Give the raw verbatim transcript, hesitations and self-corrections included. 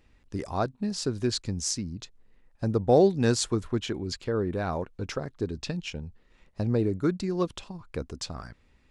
The oddness of this conceit and the boldness with which it was carried out attracted attention and made a good deal of talk at the time.